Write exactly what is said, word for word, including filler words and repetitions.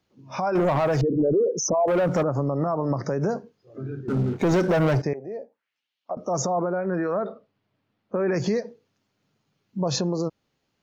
hal ve hareketleri sahabeler tarafından ne yapılmaktaydı? Gözetlenmekteydi. Hatta sahabeler ne diyorlar? Öyle ki başımızın